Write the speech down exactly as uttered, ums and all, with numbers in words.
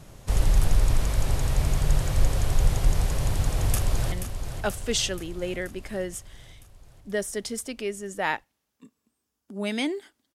Officially later, because the statistic is is that women